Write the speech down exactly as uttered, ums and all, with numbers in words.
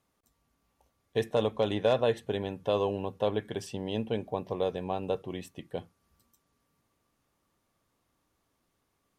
Esta localidad ha experimentado un notable crecimiento en cuanto a la demanda turística.